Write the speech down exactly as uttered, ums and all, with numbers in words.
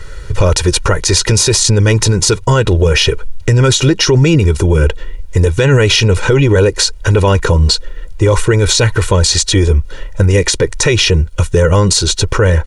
Part of its practice consists in the maintenance of idol worship, in the most literal meaning of the word, in the veneration of holy relics and of icons, the offering of sacrifices to them, and the expectation of their answers to prayer.